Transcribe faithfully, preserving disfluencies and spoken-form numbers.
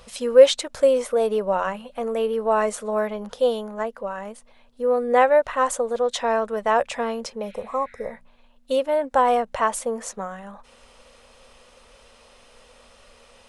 If you wish to please Lady Y, and Lady Y's lord and king likewise, you will never pass a little child without trying to make it happier, even by a passing smile.